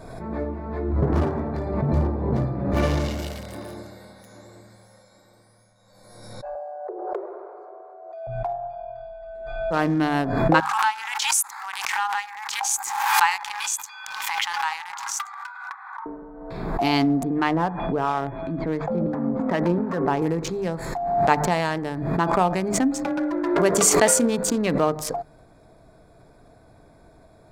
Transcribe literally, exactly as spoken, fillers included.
I'm a microbiologist, molecular biologist, biochemist, infection biologist. And in my lab, we are interested in studying the biology of bacterial microorganisms. What is fascinating about